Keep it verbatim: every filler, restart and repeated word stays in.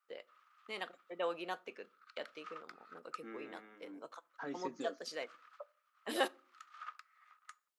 て、ね、なんかそれで補っていくやっていくのもなんか結構いいなってなんか思っちゃった次第